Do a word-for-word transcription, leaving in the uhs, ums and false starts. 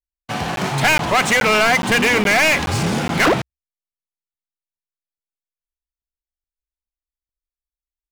Tap what you'd like to do next. Go.